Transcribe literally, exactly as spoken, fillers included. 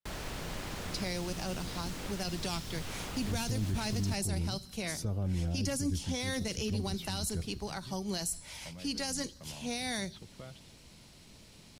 Without a without a doctor. He'd rather privatize our health care. He doesn't care that eighty-one thousand people are homeless. He doesn't care